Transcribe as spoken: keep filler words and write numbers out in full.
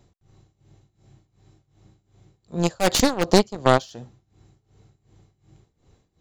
не хочу вот эти ваши